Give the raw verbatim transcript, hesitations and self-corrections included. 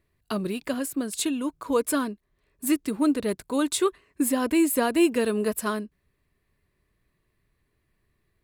امریکہس منٛز چھ لوٗکھ کھوژان ز تہنٛد ریتہٕ کول چھ زیادٕے زیادٕے گرم گژھان۔